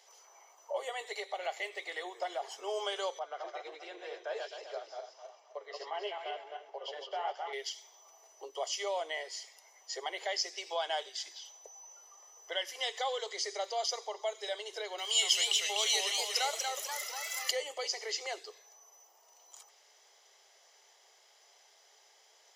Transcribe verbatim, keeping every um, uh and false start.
Obviamente que es para la gente que le gustan los números, para la gente que entiende de estadística, porque se manejan porcentajes, puntuaciones, se maneja ese tipo de análisis. Pero al fin y al cabo lo que se trató de hacer por parte de la ministra de Economía y su equipo hoy es demostrar que hay un país en crecimiento.